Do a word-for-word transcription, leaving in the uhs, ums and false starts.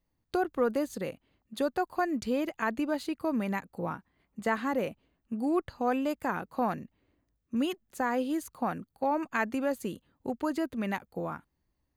ᱩᱛᱛᱚᱨ ᱯᱨᱚᱫᱮᱥ ᱨᱮ ᱡᱚᱛᱚ ᱠᱷᱚᱱ ᱰᱷᱮᱨ ᱟᱹᱫᱤᱵᱟᱹᱥᱤ ᱠᱚ ᱢᱮᱱᱟᱜ ᱠᱚᱣᱟ, ᱡᱟᱦᱟᱸ ᱨᱮ ᱜᱩᱴ ᱦᱚᱲᱞᱮᱠᱷᱟ ᱠᱷᱚᱱ ᱢᱤᱫ ᱥᱟᱭᱦᱤᱸᱥ ᱠᱷᱚᱱ ᱠᱚᱢ ᱟᱹᱫᱤᱵᱟᱹᱥᱤ ᱩᱯᱚᱡᱟᱹᱛ ᱢᱮᱱᱟᱜ ᱠᱚᱣᱟ ᱾